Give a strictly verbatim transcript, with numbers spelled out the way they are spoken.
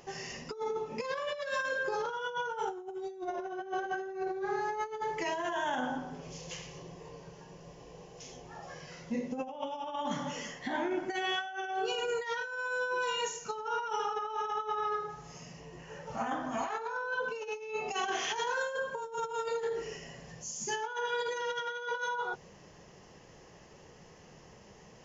Ito ang tanging nais ko, ang aking kahapon. Sana